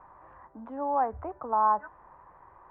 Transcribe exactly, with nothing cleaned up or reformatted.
джой ты класс